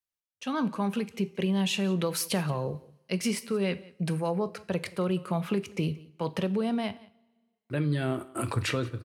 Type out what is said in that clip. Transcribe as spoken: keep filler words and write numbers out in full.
Čo nám konflikty prinášajú do vzťahov? Existuje dôvod, pre ktorý konflikty potrebujeme? Pre mňa ako človek,